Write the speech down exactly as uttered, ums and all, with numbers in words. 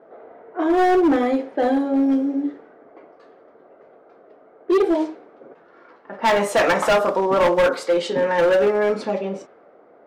on my phone. Beautiful. I've kind of set myself up a little workstation in my living room so I can